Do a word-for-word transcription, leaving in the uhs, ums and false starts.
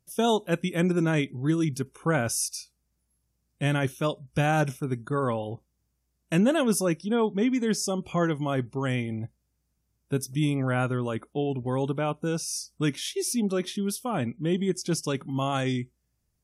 felt at the end of the night really depressed, and I felt bad for the girl. And then I was like, you know, maybe there's some part of my brain that's being rather like old world about this. Like, she seemed like she was fine. Maybe it's just like my